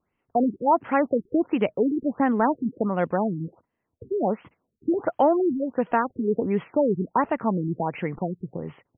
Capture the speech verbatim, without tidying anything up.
and is all priced at fifty to eighty percent less than similar brands. Plus, Pink only works with factories that use safe and ethical manufacturing practices.